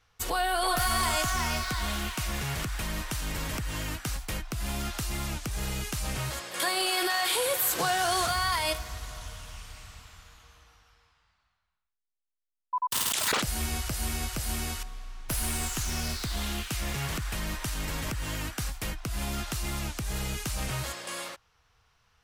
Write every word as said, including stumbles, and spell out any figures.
Playing the hits worldwide.